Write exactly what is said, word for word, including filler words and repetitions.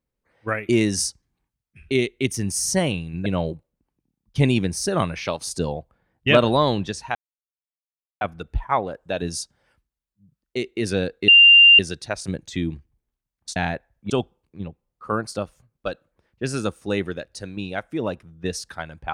right, is it, it's insane. You know, can even sit on a shelf still, yep. let alone just have, have the palate that is is a is a testament to that. Still, you know, current stuff, but this is a flavor that to me, I feel like this kind of palate